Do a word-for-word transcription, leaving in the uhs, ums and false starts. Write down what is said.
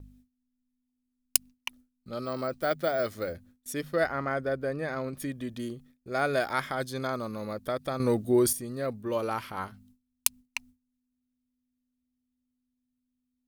Nɔnɔmetata eve si ƒe amadede nye aŋutiɖiɖi la le axadzi na nɔnɔmetata nogo si nye blɔ la xa.